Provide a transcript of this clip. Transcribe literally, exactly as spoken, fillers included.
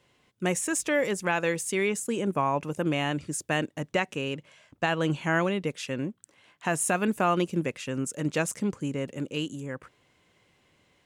My sister is rather seriously involved with a man who spent a decade battling heroin addiction, has seven felony convictions, and just completed an eight-year